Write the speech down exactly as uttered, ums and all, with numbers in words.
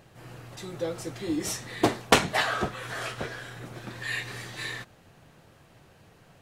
Two dunks apiece.